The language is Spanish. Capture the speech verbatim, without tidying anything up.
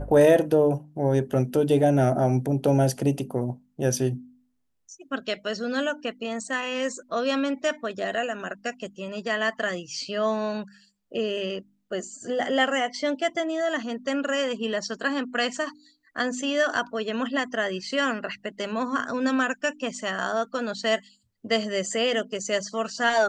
acuerdo o de pronto llegan a, a un punto más crítico y así. Sí, porque pues uno lo que piensa es obviamente apoyar a la marca que tiene ya la tradición, eh, pues la, la reacción que ha tenido la gente en redes y las otras empresas han sido apoyemos la tradición, respetemos a una marca que se ha dado a conocer desde cero, que se ha esforzado.